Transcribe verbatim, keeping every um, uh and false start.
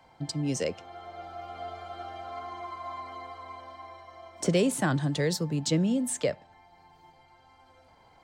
into music. Today's sound hunters will be Jimmy and Skip.